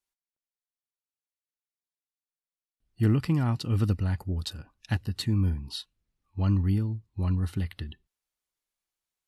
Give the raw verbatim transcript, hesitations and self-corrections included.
You're looking out over the black water at the two moons, one real, one reflected.